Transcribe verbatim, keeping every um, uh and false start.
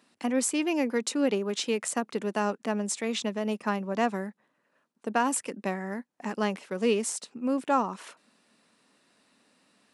and receiving a gratuity which he accepted without demonstration of any kind whatever, the basket-bearer, at length released, moved off.